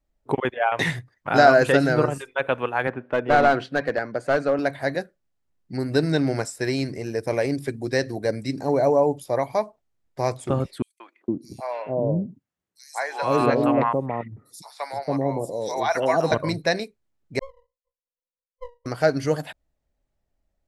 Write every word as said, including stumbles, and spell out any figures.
كوميدي يا عم. لا آه، لا، مش عايزين استنى نروح بس. للنكد والحاجات التانية لا لا، دي. مش نكد يا عم، بس عايز اقول لك حاجه. من ضمن الممثلين اللي طالعين في الجداد وجامدين قوي قوي قوي بصراحه، طه طه دسوقي. دسوقي. اه. اه. مم. عايز اقول لك، وعصام عصام عمر. عصام عصام عمر. اه. عمر. اه. وعارف برضه عارف. لك مين تاني؟ ما خد مش واخد